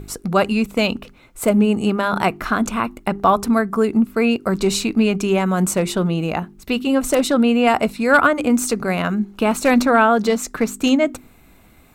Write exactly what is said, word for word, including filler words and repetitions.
what you think. Send me an email at contact at Baltimore Gluten Free or just shoot me a D M on social media. Speaking of social media, if you're on Instagram, gastroenterologist Christina